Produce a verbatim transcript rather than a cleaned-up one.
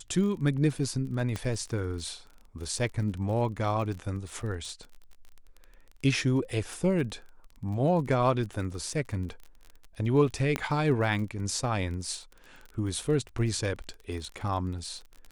Two magnificent manifestos, the second more guarded than the first. Issue a third, more guarded than the second, and you will take high rank in science, whose first precept is calmness,